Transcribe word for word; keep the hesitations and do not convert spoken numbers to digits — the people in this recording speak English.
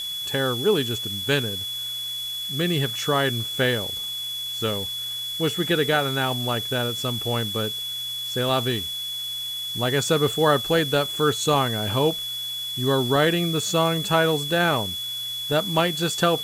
Terra really just invented. Many have tried and failed. So, wish we could have gotten an album like that at some point, but c'est la vie. Like I said before I played that first song, I hope you are writing the song titles down. That might just help